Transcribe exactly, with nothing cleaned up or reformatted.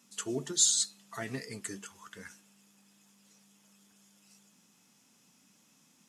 Todes eine Enkeltochter.